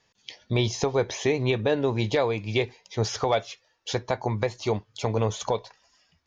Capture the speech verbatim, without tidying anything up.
Miejscowe psy nie będą wiedziały, gdzie się schować przed taką bestią — ciągnął Scott.